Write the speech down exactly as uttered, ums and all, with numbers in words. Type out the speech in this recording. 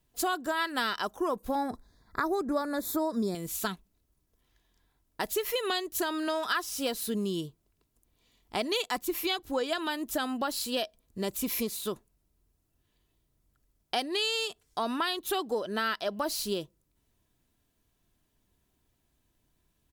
Ghana akuropɔn ahodoɔ no so mmiɛnsa. Atifi mantam no ahyeɛ so nie. Ɛne atifi apuoyɛ mantam bɔhyeɛ n'atifi so. Ɛne ɔman Togo na ɛbɔhyeɛ.